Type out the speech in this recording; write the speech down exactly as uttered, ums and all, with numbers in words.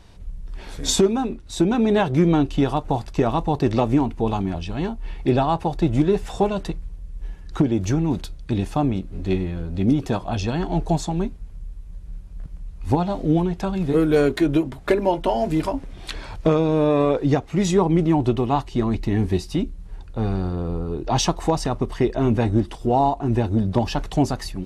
Ce même, ce même énergumène qui, rapporte, qui a rapporté de la viande pour l'armée algérienne, il a rapporté du lait frelaté que les djounoud et les familles des, des militaires algériens ont consommé. Voilà où on est arrivé. Euh, le, que de, quel montant environ? euh, Il y a plusieurs millions de dollars qui ont été investis. Euh, à chaque fois, c'est à peu près un virgule trois, un virgule dans chaque transaction.